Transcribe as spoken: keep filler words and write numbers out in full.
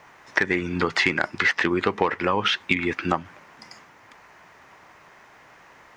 Norte de Indochina, distribuido por Laos y Vietnam.